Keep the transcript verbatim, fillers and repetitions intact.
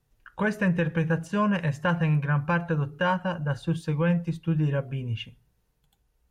Questa interpretazione è stata in gran parte adottata da susseguenti studi rabbinici.